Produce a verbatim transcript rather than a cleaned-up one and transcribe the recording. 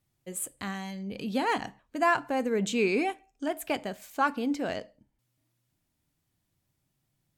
And yeah, without further ado, let's get the fuck into it.